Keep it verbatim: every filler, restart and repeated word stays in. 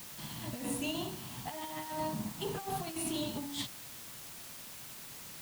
Assim, uh, e pronto, foi assim.